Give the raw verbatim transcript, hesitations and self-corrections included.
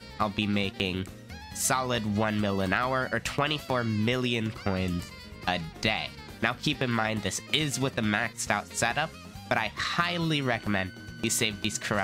I'll be making solid one mil an hour, or twenty-four million coins a day. Now keep in mind, this is with the maxed out setup, but I highly recommend you save these corrupt